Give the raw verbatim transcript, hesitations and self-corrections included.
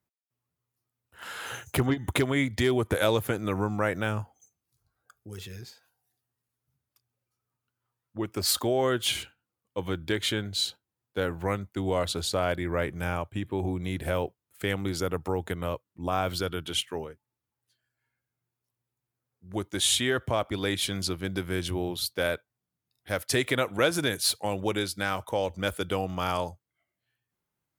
Can we can we deal with the elephant in the room right now? Which is? With the scourge of addictions that run through our society right now, people who need help, families that are broken up, lives that are destroyed. With the sheer populations of individuals that have taken up residence on what is now called methadone mile